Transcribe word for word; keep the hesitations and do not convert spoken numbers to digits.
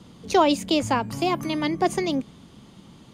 choice के हिसाब से अपने मनपसंद